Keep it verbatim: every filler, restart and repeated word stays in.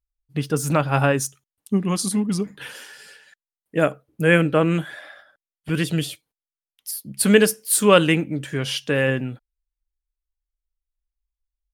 Nicht, dass es nachher heißt: „Du hast es nur gesagt.“ Ja, ne, und dann würde ich mich z zumindest zur linken Tür stellen.